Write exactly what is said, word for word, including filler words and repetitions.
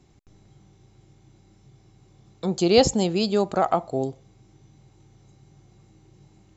интересные видео про акул